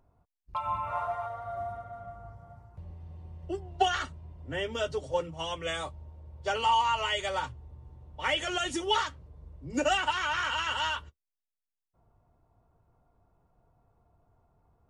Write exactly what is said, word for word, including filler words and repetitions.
บ้าในเมื่อทุกคนพร้อมแล้วจะรออะไรกันล่ะไปกันเลยสิวะ